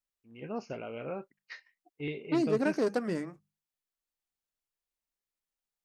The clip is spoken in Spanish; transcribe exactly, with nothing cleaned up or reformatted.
miedosa, la verdad. Eh, Sí, yo creo que entonces, yo también.